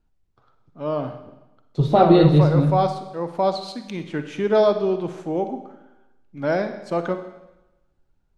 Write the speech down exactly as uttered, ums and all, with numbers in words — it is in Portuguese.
Ah, Tu não, sabia eu, fa- disso, eu né? faço, eu faço o seguinte, eu tiro ela do, do fogo, né? Só que eu,